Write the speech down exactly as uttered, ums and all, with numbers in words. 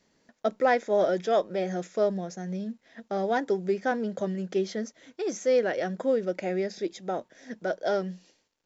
apply for a job at her firm or something uh want to become in communications then she say like I'm cool with a career switch but but um